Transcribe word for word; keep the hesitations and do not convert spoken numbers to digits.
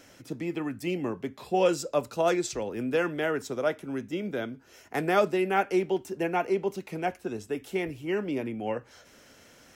to be the Redeemer because of Klal Yisrael in their merit, so that I can redeem them. And now they're not able to, they're not able to connect to this. They can't hear me anymore.